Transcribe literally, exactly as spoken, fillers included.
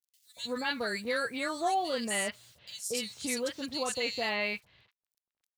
remember, your your role in this is to listen to what they say,